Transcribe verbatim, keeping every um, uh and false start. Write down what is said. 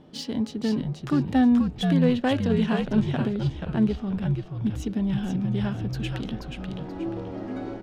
Schön, gut, dann spiele ich weiter die Harfe und habe ich angefangen mit sieben Jahren die Harfe zu spielen.